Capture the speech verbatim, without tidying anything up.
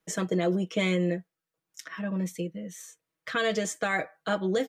something that we can, how do I want to say this? Kind of just start uplifting